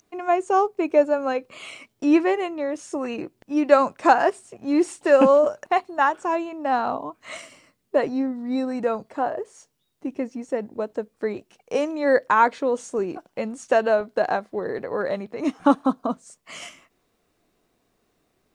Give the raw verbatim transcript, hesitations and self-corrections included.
to myself because I'm like, even in your sleep, you don't cuss. You still, and that's how you know that you really don't cuss. Because you said, what the freak, in your actual sleep instead of the F word or anything else.